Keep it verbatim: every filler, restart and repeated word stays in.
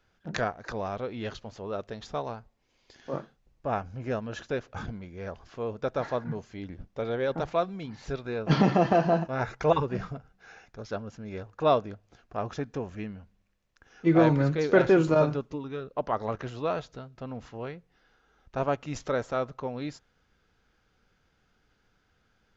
Cá, claro, e a responsabilidade tem que estar lá. Claro. Pá, Miguel, mas gostei. Ah, Miguel, foi, já está a falar do meu filho. Estás a ver? Ele está a falar de mim, de certeza. Pá, Cláudio, que ele chama-se Miguel. Cláudio, pá, eu gostei de te ouvir, meu. Pá, é por isso que Igualmente, eu espero ter acho importante ajudado. eu te ligar. Opa, claro que ajudaste, então não foi? Estava aqui estressado com isso.